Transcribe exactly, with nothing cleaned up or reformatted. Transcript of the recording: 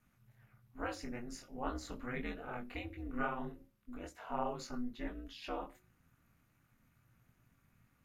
Residents once operated a camping ground, guest house and gem shop.